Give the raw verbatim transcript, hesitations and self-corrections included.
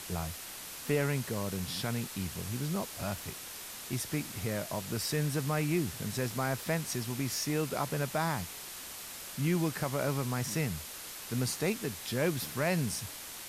life, fearing God and shunning evil. He was not perfect. He speaks here of the sins of my youth and says my offences will be sealed up in a bag. You will cover over my sin. The mistake that Job's friends